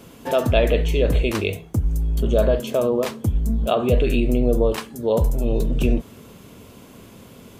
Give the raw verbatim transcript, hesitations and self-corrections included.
तो आप डाइट अच्छी रखेंगे तो ज़्यादा अच्छा होगा। आप या तो इवनिंग में बहुत वॉक जिम